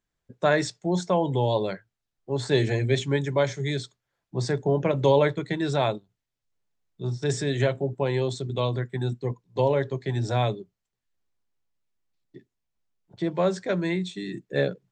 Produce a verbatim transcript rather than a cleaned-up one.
está exposto ao dólar, ou seja, é investimento de baixo risco, você compra dólar tokenizado. Não sei se você já acompanhou sobre dólar tokeniz- dólar tokenizado, que basicamente é